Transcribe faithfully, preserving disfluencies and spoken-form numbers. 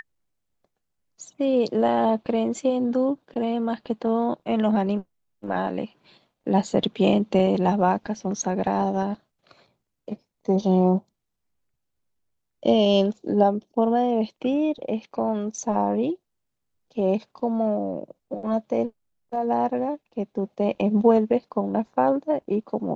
Sí, la creencia hindú cree más que todo en los animales. Las serpientes, las vacas son sagradas. Este, eh, la forma de vestir es con sari, que es como una tela larga que tú te envuelves con una falda y como